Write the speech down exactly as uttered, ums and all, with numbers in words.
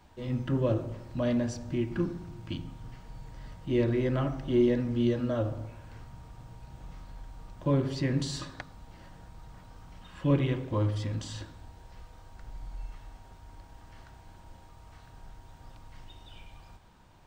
interval minus P to P. Here A naught, A n, B n are coefficients, Fourier coefficients.